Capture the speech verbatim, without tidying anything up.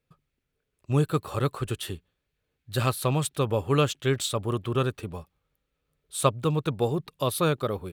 ମୁଁ ଏକ ଘର ଖୋଜୁଛି ଯାହା ସମସ୍ତ ବହୁଳ ଷ୍ଟ୍ରିଟ୍ ସବୁରୁ ଦୂରରେ ଥିବ। ଶବ୍ଦ ମୋତେ ବହୁତ ଅସହ୍ୟକର ହୁଏ।